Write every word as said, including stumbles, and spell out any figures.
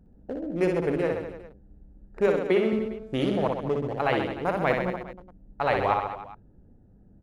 เรื่องมันเป็นเรื่องเครื่องปิ้นสีหมดมึงอะไรแล้วทำไมอะไรวะ